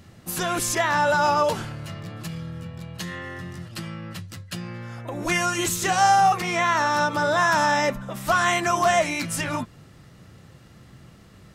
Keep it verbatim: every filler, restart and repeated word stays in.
So shallow. Will you show me I'm alive? Find a way to